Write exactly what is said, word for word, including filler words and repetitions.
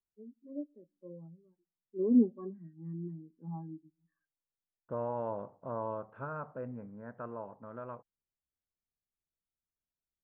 ไม่ไม่ได้เติบโตอะพี่บอลหรือว่าหนูควรหางานใหม่รอเลยดีก็เอ่อถ้าเป็นอย่างเงี้ยตลอดเนาะแล้วเรา